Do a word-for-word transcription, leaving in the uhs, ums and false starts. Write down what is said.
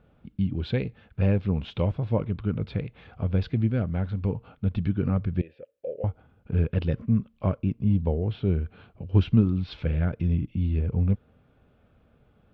i U S A, hvad er det for nogle stoffer, folk er begyndt at tage, og hvad skal vi være opmærksom på, når de begynder at bevæge sig over øh, Atlanten og ind i vores øh, rusmiddelsfære i, i uh, ungdom.